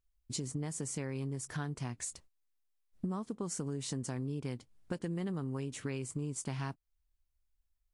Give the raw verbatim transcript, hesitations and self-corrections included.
is necessary in this context. Multiple solutions are needed, but the minimum wage raise needs to happen.